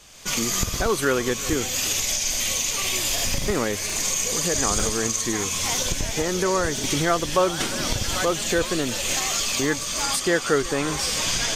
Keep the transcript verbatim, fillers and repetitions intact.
That was really good too. Anyways, we're heading on over into Pandora. You can hear all the bugs, bugs chirping and weird scarecrow things.